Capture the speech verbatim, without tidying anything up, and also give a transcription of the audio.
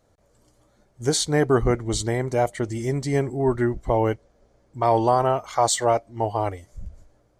This neighbourhood was named after the Indian Urdu poet Maulana Hasrat Mohani.